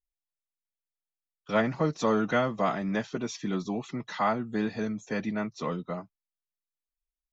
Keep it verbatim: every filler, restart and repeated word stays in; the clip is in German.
Reinhold Solger war ein Neffe des Philosophen Karl Wilhelm Ferdinand Solger.